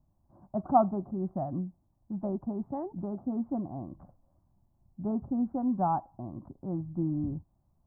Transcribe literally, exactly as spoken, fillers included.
It's called Vacation. Vacation? Vacation Incorporated. Vacation dot inc is the